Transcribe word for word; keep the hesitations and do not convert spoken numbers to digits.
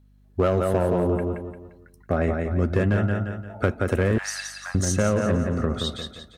well followed by Modena, Patrese, Mansell and Prost.